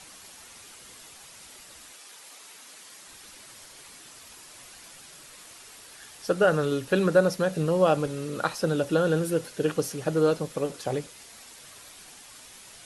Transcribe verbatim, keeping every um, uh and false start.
تصدق انا الفيلم ده انا سمعت ان هو من احسن الافلام اللي نزلت في التاريخ، بس لحد دلوقتي ما اتفرجتش عليه.